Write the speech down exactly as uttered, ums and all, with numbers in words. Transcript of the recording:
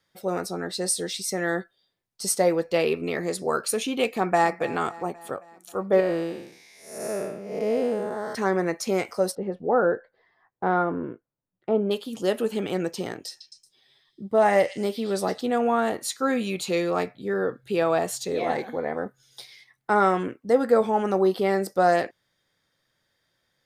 influence on her sister, she sent her to stay with Dave near his work. So she did come back, but not like for for time in a tent close to his work. Um, and Nikki lived with him in the tent. But Nikki was like, you know what? Screw you two. Like, you're P O S too. Yeah. Like, whatever. Um, they would go home on the weekends, but